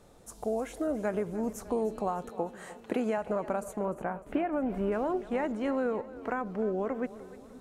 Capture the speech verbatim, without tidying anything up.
Роскошную голливудскую укладку. Приятного просмотра. Первым делом я делаю пробор.